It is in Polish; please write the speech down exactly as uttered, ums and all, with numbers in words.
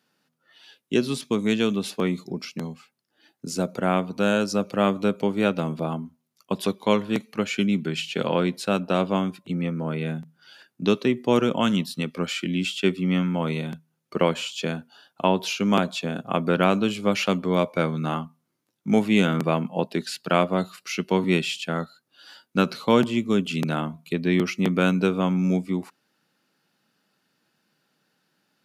Jezus powiedział do swoich uczniów: Zaprawdę, zaprawdę powiadam wam, o cokolwiek prosilibyście Ojca, da wam w imię moje. Do tej pory o nic nie prosiliście w imię moje. Proście, a otrzymacie, aby radość wasza była pełna. Mówiłem wam o tych sprawach w przypowieściach. Nadchodzi godzina, kiedy już nie będę wam mówił